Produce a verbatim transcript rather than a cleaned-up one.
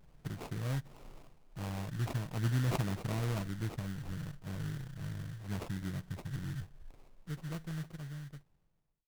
a vidíme sa na krále a vidie tam, že aj s ďalšími divákmi sa vidíme. Je to zákon, ktorá